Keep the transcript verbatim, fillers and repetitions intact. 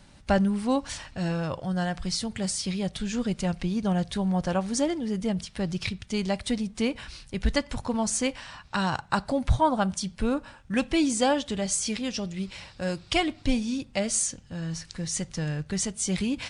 pas nouveau. Euh, on a l'impression que la Syrie a toujours été un pays dans la tourmente. Alors vous allez nous aider un petit peu à décrypter l'actualité et peut-être pour commencer à, à comprendre un petit peu le paysage de la Syrie aujourd'hui. Euh, quel pays est-ce euh, que, cette, euh, que cette Syrie ?